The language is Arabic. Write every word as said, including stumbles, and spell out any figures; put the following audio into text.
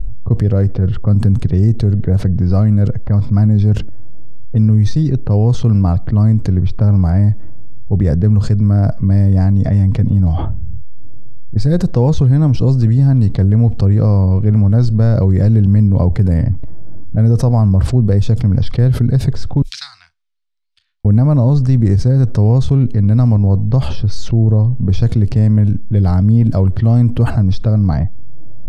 كوبي رايتر، كونتنت كرييتور، جرافيك ديزاينر، اكاونت مانجر، انه يسيء التواصل مع الكلاينت اللي بيشتغل معاه وبيقدم له خدمة ما، يعني ايا كان ايه نوعها. إساءة التواصل هنا مش قصدي بيها ان يكلمه بطريقة غير مناسبة او يقلل منه او كده يعني، لان ده طبعا مرفوض باي شكل من الاشكال في الافكس كود بتاعنا. وانما انا قصدي بإساءة التواصل اننا ما نوضحش الصورة بشكل كامل للعميل او الكلاينت واحنا بنشتغل معاه.